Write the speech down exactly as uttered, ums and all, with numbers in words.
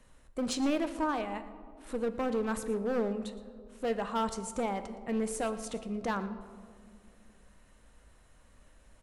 Then she made a fire, for the body must be warmed, though the heart is dead, and the soul stricken dumb.